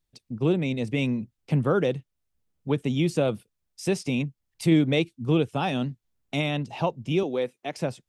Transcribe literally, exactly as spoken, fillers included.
glutamine is being converted with the use of cysteine to make glutathione and help deal with excess